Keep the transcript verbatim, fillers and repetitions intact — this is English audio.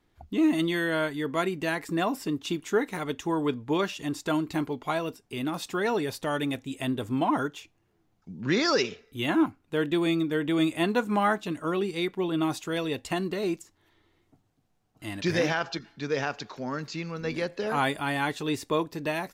Yeah, and your uh, your buddy Dax Nelson, Cheap Trick, have a tour with Bush and Stone Temple Pilots in Australia starting at the end of March. Really? Yeah, they're doing they're doing end of March and early April in Australia, ten dates. And do they have to do they have to quarantine when they get there? I, I actually spoke to Dax